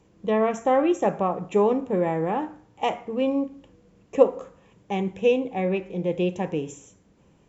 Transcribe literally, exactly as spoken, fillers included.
there are stories about Joan Pereira Edwin Koek and Paine Eric in the database